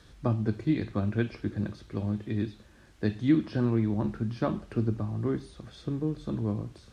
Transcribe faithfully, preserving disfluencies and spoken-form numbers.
But the key advantage we can exploit is that you generally want to jump to the boundaries of symbols and words.